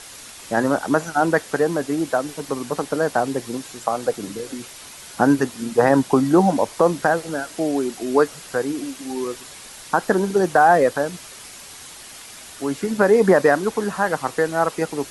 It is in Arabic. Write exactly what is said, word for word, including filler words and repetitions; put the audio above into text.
يعني م- مثلا عندك في ريال مدريد، عندك بدل البطل ثلاثة، عندك فينيسيوس، عندك امبابي، عندك بلينجهام، كلهم ابطال فعلا يعرفوا يبقوا وجه فريق، وحتى بالنسبه للدعايه فاهم. ويشيل فريق بي- بيعملوا كل حاجه حرفيا، يعرف ياخد